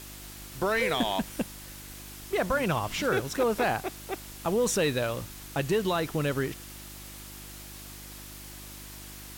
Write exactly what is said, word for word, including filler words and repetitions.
Brain off. Yeah, brain off. Sure, let's go with that. I will say, though, I did like whenever it